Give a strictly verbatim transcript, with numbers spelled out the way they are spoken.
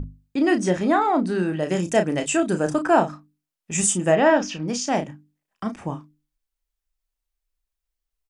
Il ne dit rien de la véritable nature de votre corps. Juste une valeur sur une échelle, un poids.